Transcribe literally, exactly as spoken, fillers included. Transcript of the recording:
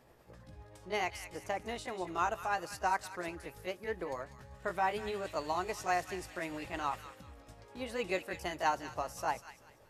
Next, the technician will modify the stock spring to fit your door, providing you with the longest lasting spring we can offer, usually good for ten thousand plus cycles.